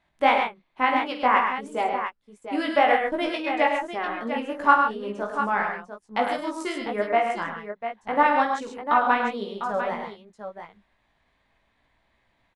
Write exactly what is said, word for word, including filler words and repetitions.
Then, handing it back, he said, "You had better put it in your desk now and leave the copy until tomorrow, as it will soon be your bedtime, and I want you on my knee until then."